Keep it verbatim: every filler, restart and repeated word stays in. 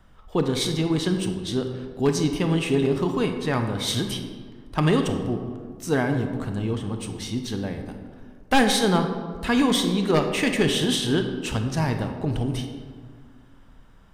或者世界卫生组织、国际天文学联合会这样的实体，它没有总部，自然也不可能有什么主席之类的。但是呢，它又是一个确确实实存在的共同体。